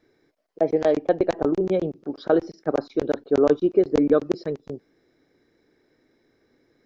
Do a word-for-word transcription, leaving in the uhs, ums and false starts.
La Generalitat de Catalunya impulsà les excavacions arqueològiques del lloc de Sant Quintí.